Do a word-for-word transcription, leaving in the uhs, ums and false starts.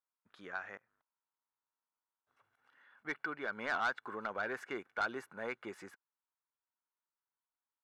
किया है। विक्टोरिया में आज कोरोना वायरस के इकतालीस नए केसेस